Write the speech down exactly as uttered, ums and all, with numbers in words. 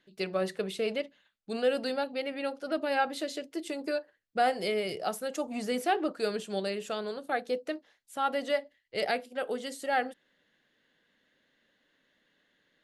başka bir şeydir. Bunları duymak beni bir noktada bayağı bir şaşırttı. Çünkü ben e, aslında çok yüzeysel bakıyormuşum olaya, şu an onu fark ettim. Sadece e, erkekler oje sürermiş.